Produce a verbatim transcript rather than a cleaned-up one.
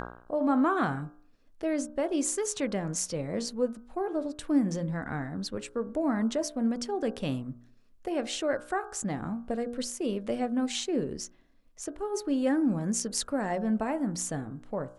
"Oh, Mamma, there is Betty's sister downstairs with the poor little twins in her arms, which were born just when Matilda came. They have short frocks now, but I perceive they have no shoes. Suppose we young ones subscribe and buy them some, poor